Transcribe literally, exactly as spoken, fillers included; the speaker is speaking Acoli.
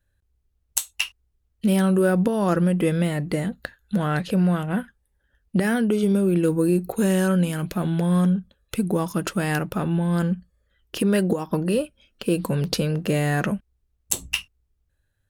Nino dwe aboro me dwe me adek mwaka ki mwaka dano ducu me wi lobo gikwero nino pa mon pi gwoko twero pa mon ki me gwokogi ki i kom tim gero.